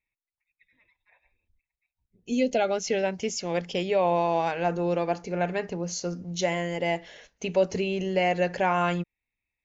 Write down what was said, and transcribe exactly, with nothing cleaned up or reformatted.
Io te la consiglio tantissimo perché io l'adoro particolarmente questo genere, tipo thriller, crime.